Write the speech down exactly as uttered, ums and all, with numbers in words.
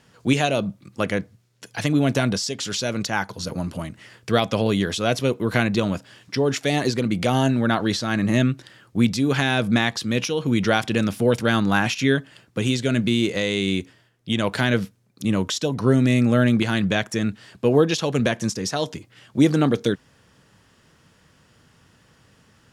We had a like a I think we went down to six or seven tackles at one point throughout the whole year. So that's what we're kind of dealing with. George Fant is going to be gone. We're not re-signing him. We do have Max Mitchell, who we drafted in the fourth round last year, but he's going to be a, you know, kind of, you know, still grooming, learning behind Becton. But we're just hoping Becton stays healthy. We have the number thirteen.